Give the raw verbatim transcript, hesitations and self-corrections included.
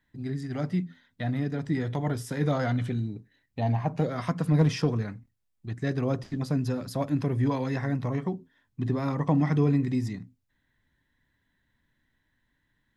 انجليزي دلوقتي. يعني هي دلوقتي يعتبر السائده يعني في ال... يعني حتى حتى في مجال الشغل يعني. بتلاقي دلوقتي مثلا ز- سواء انترفيو او اي حاجه انت رايحه، بتبقى رقم واحد هو الانجليزي يعني.